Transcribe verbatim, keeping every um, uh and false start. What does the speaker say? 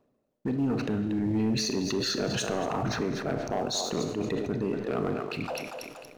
Many of the reviews in this app store are fake by bots, so do definitely double check.